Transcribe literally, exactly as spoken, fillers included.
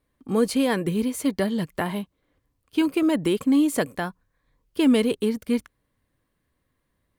مجھے اندھیرے سے ڈر لگتا ہے کیونکہ میں دیکھ نہیں سکتا کہ میرے ارد گرد